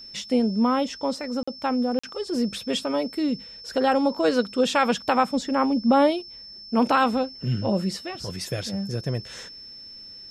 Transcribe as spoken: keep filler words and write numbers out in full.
estende mais, consegues adaptar melhor as coisas e percebes também que, se calhar, uma coisa que tu achavas que estava a funcionar muito bem, não estava, uhum. ou vice-versa. Ou vice-versa, é. Exatamente.